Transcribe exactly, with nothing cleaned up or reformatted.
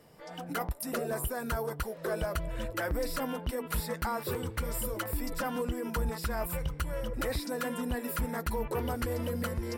Ngaputila sana we kukalap Kabesha mukepushe alshe Ficha mulwimbo ni shafu National and inalifina koko Mamene meni